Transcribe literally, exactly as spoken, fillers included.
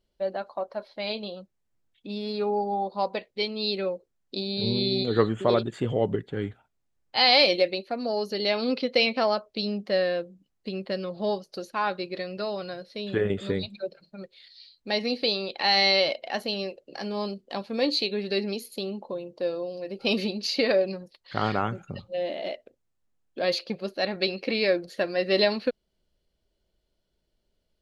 da Dakota Fanning e o Robert De Niro. Hum, eu já ouvi falar E desse Robert aí. é, ele é bem famoso. Ele é um que tem aquela pinta, pinta no rosto, sabe? Grandona, assim. Sei, Não sei. lembro de outro filme. Mas enfim, é, assim, no- é um filme antigo, de dois mil e cinco, então ele tem vinte anos. Caraca. É, eu acho que você era bem criança, mas ele é um